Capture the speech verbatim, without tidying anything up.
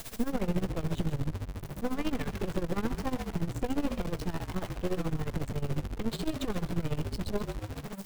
Marina Benjamin. Marina is a writer and senior editor at Gale magazine, and she joined me to talk